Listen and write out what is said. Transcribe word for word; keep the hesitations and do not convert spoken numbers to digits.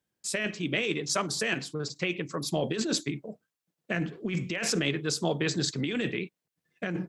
cent he made, in some sense, was taken from small business people. And we've decimated the small business community. And